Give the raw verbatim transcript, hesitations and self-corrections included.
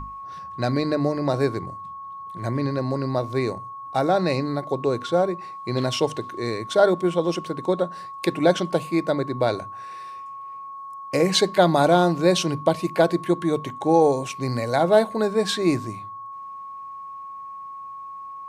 Να μην είναι μόνιμα δίδυμο. Να μην είναι μόνιμα δύο. Αλλά ναι, είναι ένα κοντό εξάρι, είναι ένα soft εξάρι, ο οποίος θα δώσει επιθετικότητα και τουλάχιστον ταχύτητα με την μπάλα. Ε, σε Καμαρά, αν δέσουν, υπάρχει κάτι πιο ποιοτικό στην Ελλάδα, έχουν δέσει ήδη.